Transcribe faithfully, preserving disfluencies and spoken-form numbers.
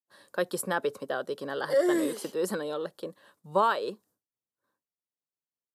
kaikki snapit, mitä olet ikinä lähettänyt yksityisenä jollekin, vai